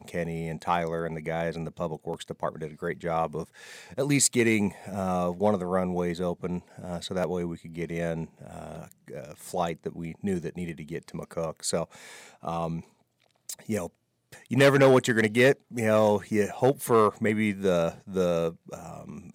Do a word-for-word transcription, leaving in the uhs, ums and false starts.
Kenny and Tyler and the guys in the Public Works Department did a great job of at least getting uh, one of the runways open, uh, so that way we could get in uh, a flight that we knew that needed to get to McCook. So, um, you know, you never know what you're going to get. You know, you hope for maybe the the um,